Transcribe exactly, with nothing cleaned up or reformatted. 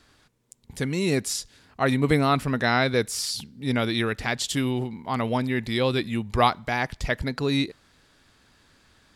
To me, it's, are you moving on from a guy that's, you know, that you're attached to on a one-year deal that you brought back technically